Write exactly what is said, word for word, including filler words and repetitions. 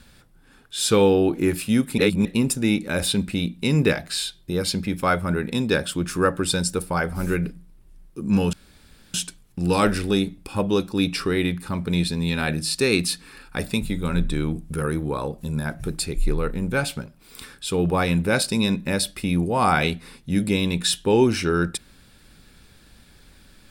So if you can get into the S and P index, the S and P five hundred index, which represents the five hundred most largely publicly traded companies in the United States, I think you're going to do very well in that particular investment. So by investing in S P Y, you gain exposure to